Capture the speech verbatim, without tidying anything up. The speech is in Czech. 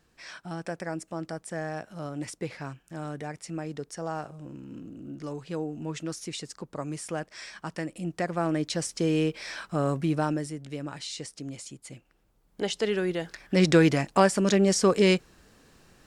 Ta transplantace nespěchá. Dárci mají docela dlouhou možnost si všecko promyslet a ten interval nejčastěji bývá mezi dvěma až šesti měsíci. Než tedy dojde? Než dojde, ale samozřejmě jsou i